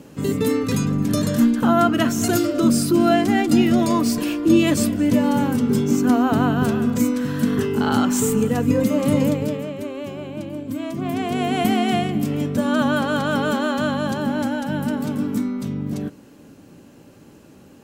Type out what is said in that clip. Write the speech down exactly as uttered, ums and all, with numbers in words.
Abrazando sueños y esperanzas, así era Violeta.